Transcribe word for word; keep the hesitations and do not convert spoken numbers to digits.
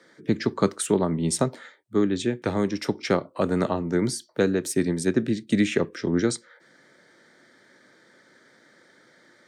pek çok katkısı olan bir insan. Böylece daha önce çokça adını andığımız Bell Labs serimize de bir giriş yapmış olacağız.